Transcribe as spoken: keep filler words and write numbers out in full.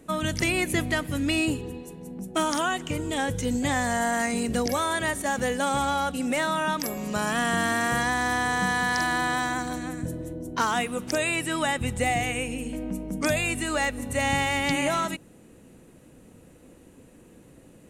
All the things you've done for me, my heart cannot deny. The one I saw the love, email mine. I will praise you every day, praise you every day.